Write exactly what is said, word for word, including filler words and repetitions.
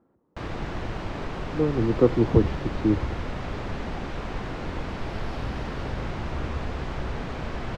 Да, но никак не хочет идти.